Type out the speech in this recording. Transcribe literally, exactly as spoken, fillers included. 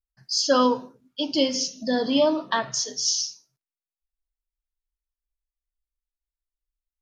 So it is the real axis.